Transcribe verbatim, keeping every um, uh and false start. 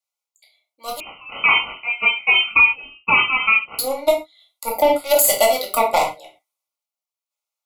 Pour conclure cette année de campagne.